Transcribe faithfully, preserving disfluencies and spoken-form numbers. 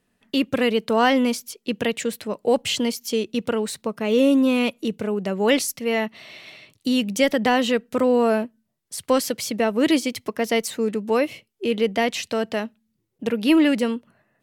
И про ритуальность, и про чувство общности, и про успокоение, и про удовольствие, и где-то даже про способ себя выразить, показать свою любовь или дать что-то другим людям.